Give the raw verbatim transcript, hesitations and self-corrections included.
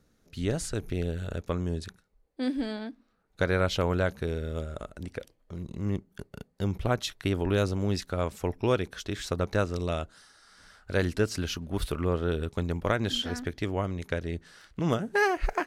piesă pe Apple Music, uh-huh. care era așa o leacă, adică îmi place că evoluează muzica folclorică, știi, și se adaptează la realitățile și gusturilor contemporane și da. respectiv oamenii care nu mă,